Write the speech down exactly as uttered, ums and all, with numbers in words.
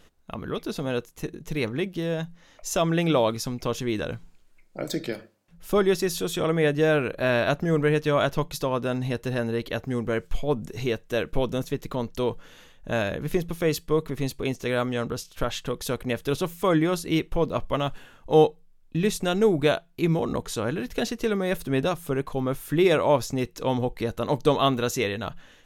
Ja, men det låter som en rätt trevlig eh, samling lag som tar sig vidare. Ja, det tycker jag. Följ oss i sociala medier. eh, att Mjornberg heter jag, att Hockeystaden heter Henrik, att Mjornberg podd heter poddens Twitterkonto. eh, Vi finns på Facebook, vi finns på Instagram, Mjornbergs Trash Talk söker ni efter. Och så följ oss i poddapparna och lyssna noga imorgon också, eller kanske till och med i eftermiddag, för det kommer fler avsnitt om Hockeyettan och de andra serierna.